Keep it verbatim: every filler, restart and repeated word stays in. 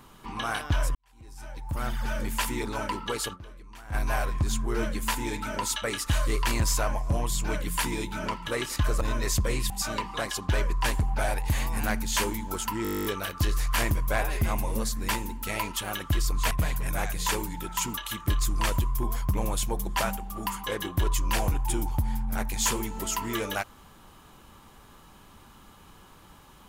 Mind, is it the crime? Let me feel on your waist. I'm blowing your mind out of this world. You feel you in space. Yeah, inside my arms is where you feel you in place. Cause I'm in that space, seeing blank. So baby, think about it. And I can show you what's real, and I just claim it back. I'm a hustler in the game, trying to get some bank. And I can show you the truth, keep it two hundred proof. Blowing smoke about the booth, baby, what you wanna do? I can show you what's real.